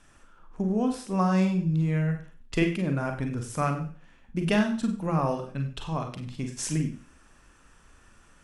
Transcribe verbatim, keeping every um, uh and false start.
who was lying near taking a nap in the sun, began to growl and talk in his sleep.